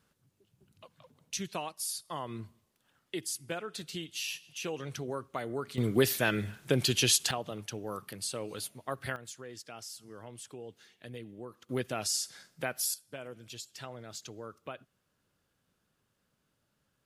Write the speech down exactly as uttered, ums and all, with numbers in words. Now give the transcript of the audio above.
Two thoughts. Um, it's better to teach children to work by working with them than to just tell them to work. And so as our parents raised us, we were homeschooled, and they worked with us. That's better than just telling us to work. But